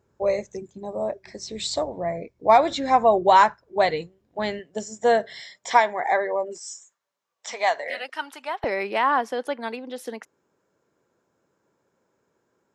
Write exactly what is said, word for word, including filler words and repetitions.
way of thinking about it, because you're so right. Why would you have a whack wedding when this is the time where everyone's together? Gonna come together, yeah. So it's like not even just an ex